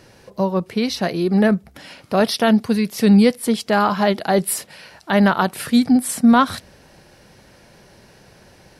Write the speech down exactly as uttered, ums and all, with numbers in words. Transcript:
europäischer Ebene. Deutschland positioniert sich da halt als eine Art Friedensmacht.